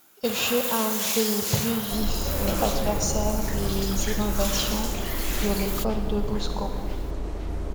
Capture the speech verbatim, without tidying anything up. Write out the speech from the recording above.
Il fut un des plus vifs adversaires des innovations de l'école de Boscan.